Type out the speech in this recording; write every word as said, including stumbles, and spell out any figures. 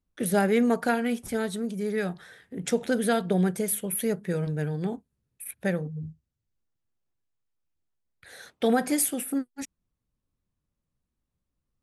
Güzel, benim makarna ihtiyacımı gideriyor. Çok da güzel domates sosu yapıyorum ben onu. Süper oluyor. Domates sosunu